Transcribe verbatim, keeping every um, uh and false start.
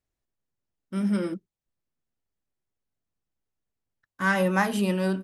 Uhum. Ah, eu imagino. Eu,